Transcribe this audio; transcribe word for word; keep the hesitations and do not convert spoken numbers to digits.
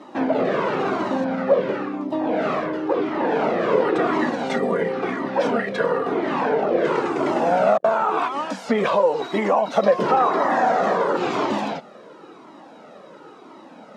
What are you doing, you traitor? Behold the ultimate power!